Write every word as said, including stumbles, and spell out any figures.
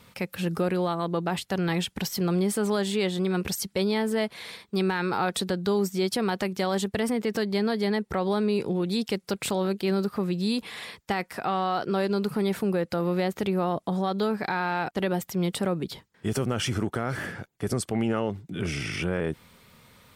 akože gorila alebo baštarnak, že proste no mne sa zle žije, že nemám proste peniaze, nemám čo dať do úst deťom a tak ďalej, že presne tieto dennodenné problémy ľudí, keď to človek jednoducho vidí, tak no jednoducho nefunguje to vo viacerých ohľadoch a treba s tým niečo robiť. Je to v našich rukách. Keď som spomínal, že